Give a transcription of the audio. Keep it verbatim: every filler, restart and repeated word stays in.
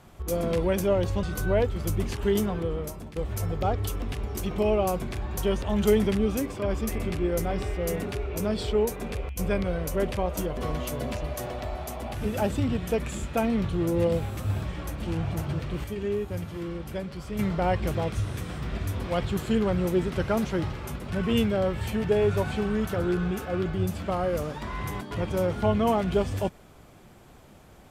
The weather is fantastic great with a big screen on the, on the, on the back. People are just enjoying the music, so I think it will be a nice, uh, a nice show and then a great party after the show. So I think it takes time to, uh, to, to, to feel it and to, then to think back about what you feel when you visit a country. Maybe in a few days or few weeks I will, I will be inspired, but uh, for now I'm just